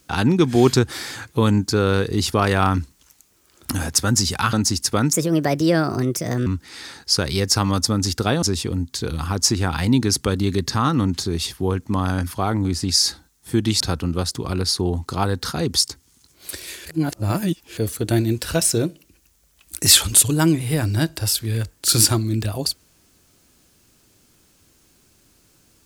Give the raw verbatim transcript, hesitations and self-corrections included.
Angebote und äh, ich war ja zwanzig achtundzwanzig, zwanzig irgendwie bei dir und ähm so, jetzt haben wir zwanzig dreiundzwanzig und äh, hat sich ja einiges bei dir getan und ich wollte mal fragen, wie es sich für dich hat und was du alles so gerade treibst. Für dein Interesse ist schon so lange her, ne, dass wir zusammen in der Ausbildung